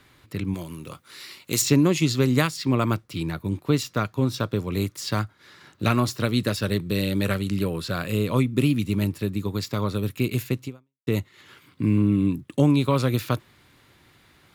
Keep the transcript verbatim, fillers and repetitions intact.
del mondo. E se noi ci svegliassimo la mattina con questa consapevolezza, la nostra vita sarebbe meravigliosa. E ho i brividi mentre dico questa cosa, perché effettivamente mh, ogni cosa che fa